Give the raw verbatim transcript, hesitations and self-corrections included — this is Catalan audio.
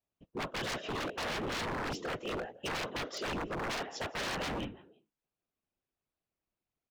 No posa fi a la via administrativa i no pot ser informat separadament.